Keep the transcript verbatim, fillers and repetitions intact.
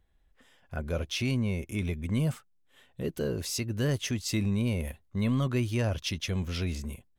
Огорчение или гнев — это всегда чуть сильнее, немного ярче, чем в жизни.